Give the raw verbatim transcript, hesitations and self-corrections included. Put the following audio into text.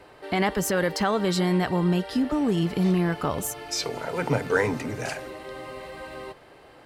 An episode of television that will make you believe in miracles. So why would my brain do that?